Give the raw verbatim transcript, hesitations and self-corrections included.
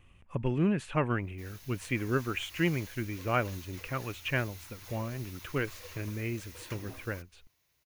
A balloonist hovering here would see the river streaming through these islands in countless channels that wind and twist in a maze of silver threads.